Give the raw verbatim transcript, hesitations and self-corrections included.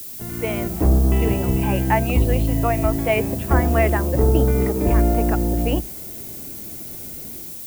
been doing okay. And usually she's going most days to try and wear down the feet because we can't pick up the feet.